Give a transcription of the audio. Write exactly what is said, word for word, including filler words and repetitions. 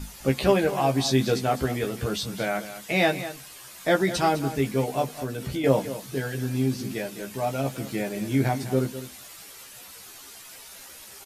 But killing him obviously does not bring the other person back. And every time that they go up for an appeal, they're in the news again. They're brought up again, and you have to go to